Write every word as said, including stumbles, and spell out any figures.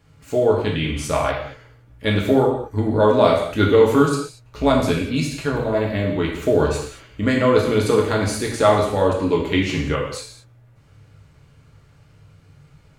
Four can be inside. And the four who are left to go first, Clemson, East Carolina, and Wake Forest. You may notice Minnesota kind of sticks out as far as the location goes.